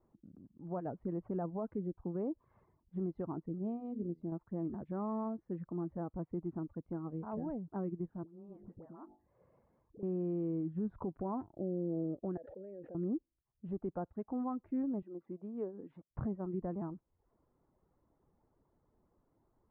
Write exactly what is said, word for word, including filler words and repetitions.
voilà, c'est, c'est la voie que j'ai trouvée. Je me suis renseignée, je me suis inscrite à une agence, j'ai commencé à passer des entretiens avec, ah ouais. euh, avec des familles, et cetera. Et jusqu'au point où on a trouvé une famille. J'étais pas très convaincue, mais je me suis dit, euh, j'ai très envie d'aller en